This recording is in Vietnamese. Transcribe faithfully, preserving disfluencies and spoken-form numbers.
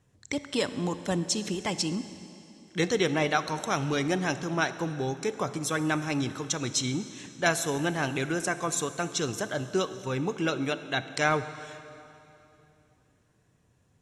tiết kiệm một phần chi phí tài chính. Đến thời điểm này đã có khoảng mười ngân hàng thương mại công bố kết quả kinh doanh năm hai nghìn không trăm mười chín. Đa số ngân hàng đều đưa ra con số tăng trưởng rất ấn tượng với mức lợi nhuận đạt cao.